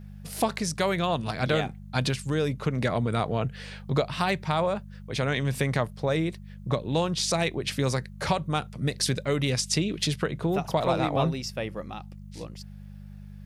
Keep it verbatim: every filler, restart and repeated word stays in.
fuck is going on? Like, I don't, yeah. I just really couldn't get on with that one. We've got High Power, which I don't even think I've played. We've got Launch Site, which feels like a C O D map mixed with O D S T, which is pretty cool. That's Quite like that one. That's probably my least favorite map, Launch.